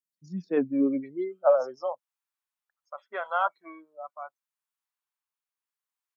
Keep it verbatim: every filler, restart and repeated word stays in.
Si c'est de revenir à la raison. Parce qu'il y en a que, à part-